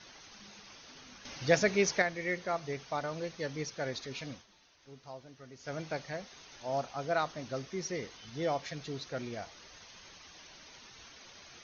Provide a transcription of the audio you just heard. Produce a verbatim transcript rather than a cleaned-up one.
जैसा कि इस कैंडिडेट का आप देख पा रहे होंगे कि अभी इसका रजिस्ट्रेशन दो हज़ार सत्ताईस तक है, और अगर आपने गलती से ये ऑप्शन चूज़ कर लिया